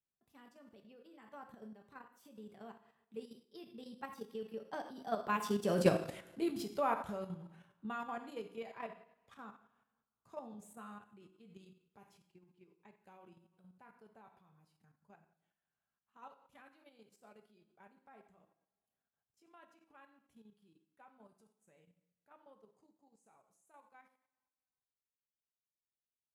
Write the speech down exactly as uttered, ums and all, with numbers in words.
听众朋友，你若带桃园就拍七二刀啊，二一二八七九九，二一二八七九九。你毋是带桃园，麻烦你会记爱拍空三二一二八七九九，爱九二，黄大哥大拍嘛是同款。好，听众们刷入去，把你拜托。即马即款天气，感冒足侪，感冒就酷酷扫，扫甲。